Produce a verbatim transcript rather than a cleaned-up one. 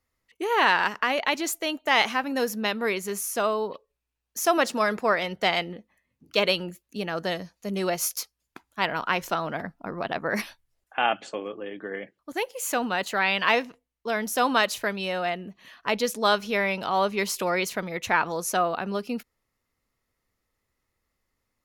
Yeah, I, I just think that having those memories is so so much more important than getting, you know, the the newest, I don't know, iPhone or or whatever. Absolutely agree. Well, thank you so much, Ryan. I've learned so much from you, and I just love hearing all of your stories from your travels. So I'm looking